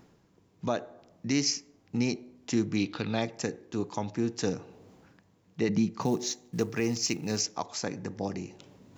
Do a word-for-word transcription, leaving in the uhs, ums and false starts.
but this need to be connected to a computer that decodes the brain signals outside the body.